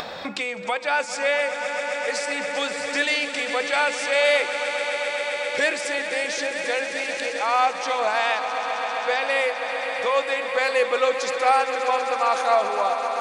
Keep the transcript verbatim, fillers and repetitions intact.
की वजह से, इसी बुज़दिली की वजह से फिर से दहशतगर्दी की आग जो है, पहले दो दिन पहले बलूचिस्तान में बम धमाका हुआ।